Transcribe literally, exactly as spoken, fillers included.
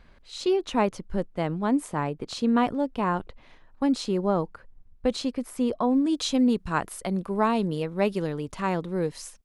She had tried to put them one side that she might look out when she awoke, but she could see only chimney pots and grimy, irregularly tiled roofs.